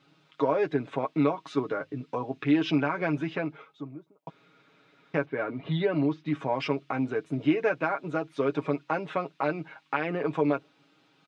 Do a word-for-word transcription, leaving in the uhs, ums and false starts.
Gold in Fort Knox oder in europäischen Lagern sichern, so müssen auch werden. Hier muss die Forschung ansetzen. Jeder Datensatz sollte von Anfang an eine Information